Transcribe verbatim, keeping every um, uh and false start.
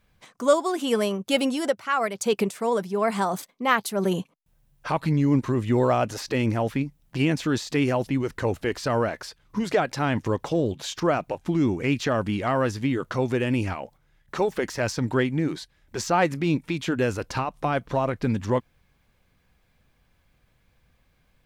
Global Healing, giving you the power to take control of your health naturally. How can you improve your odds of staying healthy? The answer is stay healthy with Cofix R X. Who's got time for a cold, strep, a flu, H R V, R S V, or COVID anyhow? Cofix has some great news. Besides being featured as a top five product in the drug